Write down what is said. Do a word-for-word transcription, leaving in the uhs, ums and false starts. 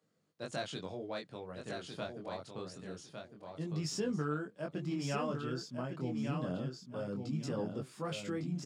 That's actually the whole white pill right That's there. That's actually the whole white pill right there. The fact that in December, epidemiologist Michael Mina uh, detailed the frustrating